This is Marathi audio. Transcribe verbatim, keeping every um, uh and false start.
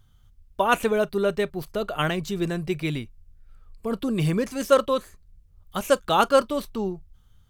पाच वेळा तुला ते पुस्तक आणायची विनंती केली, पण तू नेहमीच विसरतोस. असं का करतोस तू?